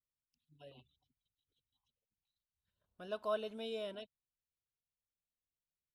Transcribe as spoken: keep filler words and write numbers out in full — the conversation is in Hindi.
भाई मतलब कॉलेज में ये है ना।